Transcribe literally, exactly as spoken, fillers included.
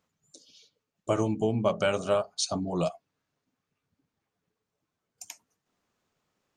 Per un punt va perdre sa mula.